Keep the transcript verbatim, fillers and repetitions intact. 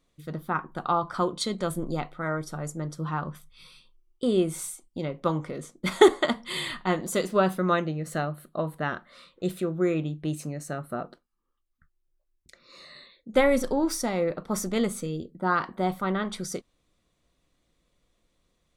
for the fact that our culture doesn't yet prioritize mental health is, you know, bonkers. um, so it's worth reminding yourself of that if you're really beating yourself up. There is also a possibility that their financial situation